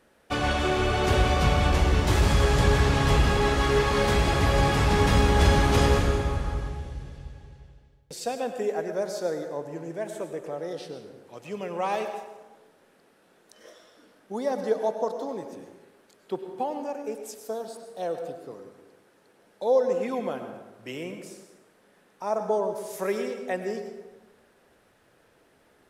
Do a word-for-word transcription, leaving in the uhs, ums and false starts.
The seventieth anniversary of the Universal Declaration of Human Rights, we have the opportunity to ponder its first article. All human beings are born free and equal.